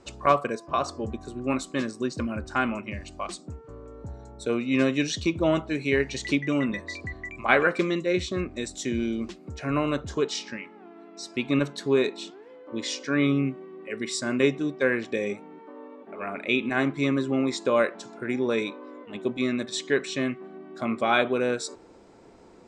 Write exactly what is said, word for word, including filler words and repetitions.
profit as possible because we want to spend as least amount of time on here as possible. So, you know, you just keep going through here, just keep doing this. My recommendation is to turn on a Twitch stream. Speaking of Twitch, we stream every Sunday through Thursday. Around eight, nine p m is when we start to pretty late. Link will be in the description. Come vibe with us.